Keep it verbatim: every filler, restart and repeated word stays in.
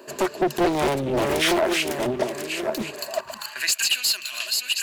Tak úplně nevystačil jsem, hele,